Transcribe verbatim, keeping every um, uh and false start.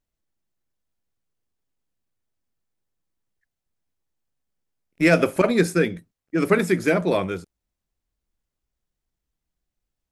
Yeah, the funniest thing, yeah, the funniest example on this